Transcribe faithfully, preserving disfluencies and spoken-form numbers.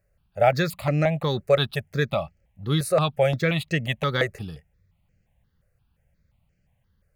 ରାଜେଶ ଖାନ୍ନାଙ୍କ ଉପରେ ଚିତ୍ରିତ ଦୁଇଶହ ପଇଁଚାଳିଶଟି ଗୀତ ଗାଇଥିଲେ ।